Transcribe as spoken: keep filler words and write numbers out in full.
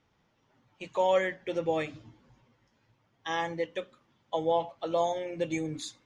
he called to the boy, and they took a walk along the dunes.